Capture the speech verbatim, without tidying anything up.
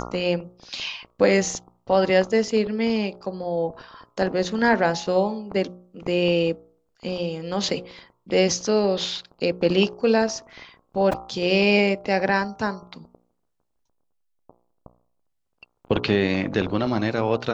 Este, pues, ¿podrías decirme como tal vez una razón del- de, eh, no sé, de estos eh, películas, por qué te agradan tanto? Porque de alguna manera u otra